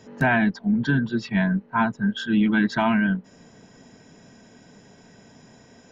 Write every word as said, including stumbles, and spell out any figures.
在从政之前，他曾是一位商人。